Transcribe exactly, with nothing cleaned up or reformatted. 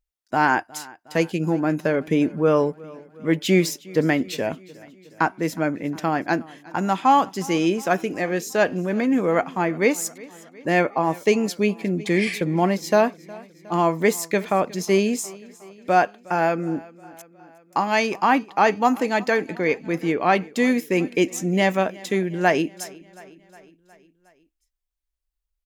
that taking hormone therapy will reduce dementia at this moment in time. And and the heart disease, I think there are certain women who are at high risk. There are things we can do to monitor our risk of heart disease. But um, I, I, I, one thing I don't agree with you, I do think it's never too late